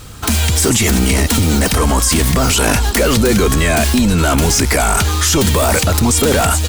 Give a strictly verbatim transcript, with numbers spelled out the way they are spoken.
Codziennie inne promocje w barze. Każdego dnia inna muzyka. Shot Bar Atmosfera.